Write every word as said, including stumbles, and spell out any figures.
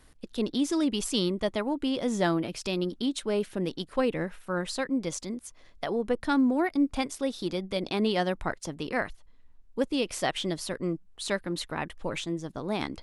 it can easily be seen that there will be a zone extending each way from the equator for a certain distance that will become more intensely heated than any other parts of the Earth, with the exception of certain circumscribed portions of the land.